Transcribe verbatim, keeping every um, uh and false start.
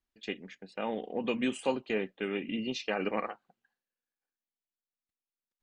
çekmiş mesela. O, o da bir ustalık gerektiriyor. Böyle İlginç geldi bana.